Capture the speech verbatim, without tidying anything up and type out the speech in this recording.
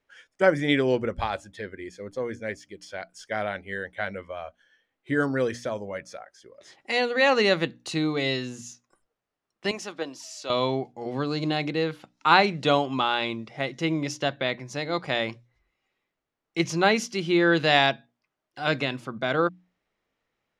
sometimes you need a little bit of positivity. So it's always nice to get Scott on here and kind of uh, hear him really sell the White Sox to us. And the reality of it, too, is things have been so overly negative. I don't mind ha- taking a step back and saying, okay, it's nice to hear that, again, for better,